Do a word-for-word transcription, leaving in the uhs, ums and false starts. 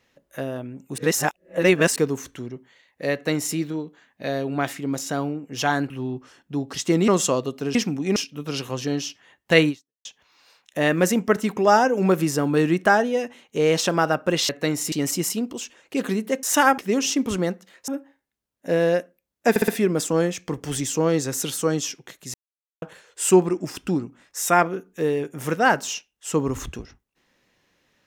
Um, o essa areia básica do futuro uh, tem sido uh, uma afirmação já do, do cristianismo, não só do cristianismo e de outras religiões teístas. Uh, mas em particular, uma visão maioritária é chamada a Prashanti, tem ciência simples, que acredita que sabe que Deus simplesmente sabe uh, afirmações, proposições, asserções, o que quiser, sobre o futuro. Sabe uh, verdades sobre o futuro.